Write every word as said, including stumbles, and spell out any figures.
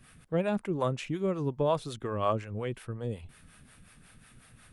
Right after lunch, you go to the boss's garage and wait for me.